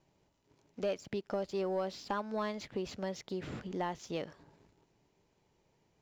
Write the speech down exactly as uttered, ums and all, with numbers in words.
That's because it was someone's Christmas gift last year.